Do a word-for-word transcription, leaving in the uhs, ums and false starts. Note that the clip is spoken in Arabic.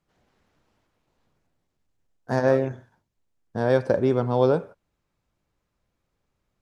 ايوه ايوه تقريبا هو ده.